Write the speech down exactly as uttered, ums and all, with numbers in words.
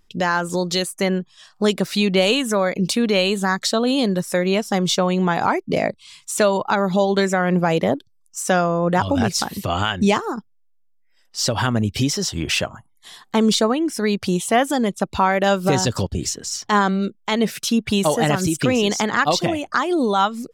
Basel just in like a few days, or in two days actually. In the thirtieth, I'm showing my art there. So our holders are invited. So that oh, will be fun. That's fun. Yeah. So how many pieces are you showing? I'm showing three pieces, and it's a part of... Physical uh, pieces. Um, N F T pieces oh, N F T on screen. Pieces. And actually, okay. I love